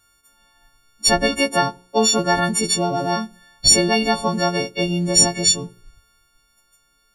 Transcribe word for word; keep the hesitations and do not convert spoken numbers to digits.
Txapelketa oso garrantzitsua bada, zelaira joan gabe egin dezakezu.